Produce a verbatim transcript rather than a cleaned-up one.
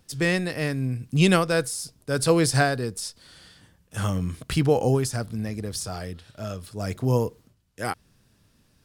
it's been, and you know, that's that's always had its. Um, people always have the negative side of like, well, yeah,